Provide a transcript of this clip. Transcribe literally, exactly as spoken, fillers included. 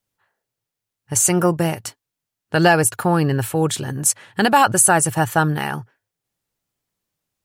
A single bit, the lowest coin in the Forgelands, and about the size of her thumbnail.